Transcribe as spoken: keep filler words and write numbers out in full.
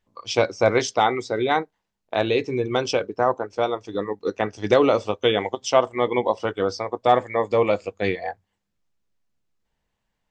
ش- سرشت عنه سريعا. آه، لقيت ان المنشأ بتاعه كان فعلا في جنوب، كان في دولة افريقية. ما كنتش اعرف ان هو جنوب افريقيا، بس انا كنت اعرف ان هو في دولة افريقية يعني.